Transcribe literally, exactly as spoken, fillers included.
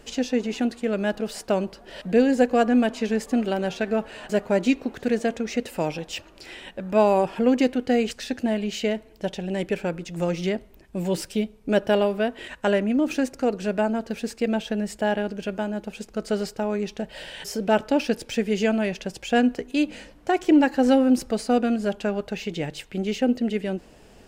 dwieście sześćdziesiąt kilometrów stąd były zakładem macierzystym dla naszego zakładziku, który zaczął się tworzyć. Bo ludzie tutaj skrzyknęli się, zaczęli najpierw robić gwoździe, wózki metalowe, ale mimo wszystko odgrzebano te wszystkie maszyny stare, odgrzebano to wszystko, co zostało jeszcze z Bartoszyc, przywieziono jeszcze sprzęt i takim nakazowym sposobem zaczęło to się dziać w pięćdziesiątym dziewiątym